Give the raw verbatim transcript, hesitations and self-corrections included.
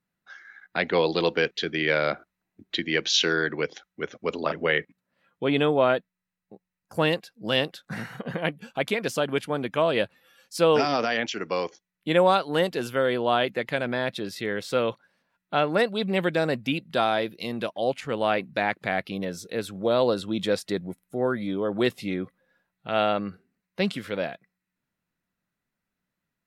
I go a little bit to the uh, to the absurd with with with lightweight. Well, you know what, Clint, Lint, I, I can't decide which one to call you. So oh, I answer to both. You know what, Lint is very light. That kind of matches here. So. Uh, Lint, we've never done a deep dive into ultralight backpacking as as well as we just did for you or with you. Um, thank you for that.